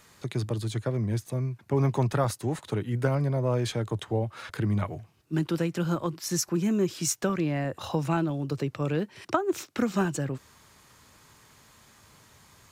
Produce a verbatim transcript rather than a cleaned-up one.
Tak jest bardzo ciekawym miejscem, pełnym kontrastów, które idealnie nadaje się jako tło kryminału. My tutaj trochę odzyskujemy historię chowaną do tej pory. Pan wprowadza również